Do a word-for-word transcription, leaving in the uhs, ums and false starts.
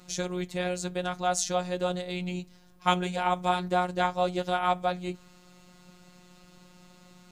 شروع ترز به نقل از شاهدان عینی، حمله اول در دقایق اول یک